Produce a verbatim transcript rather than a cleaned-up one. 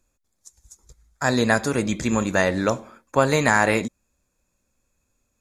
Allenatore di primo livello, può allenare